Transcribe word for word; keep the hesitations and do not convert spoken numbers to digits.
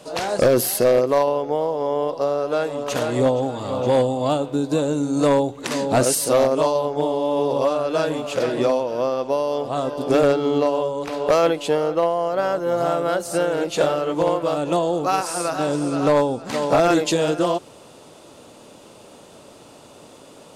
السلام عليك يا أبا عبد الله السلام عليك يا أبا عبد الله هرچه دارد هوس کرب و بلا بسم الله هرچه دارد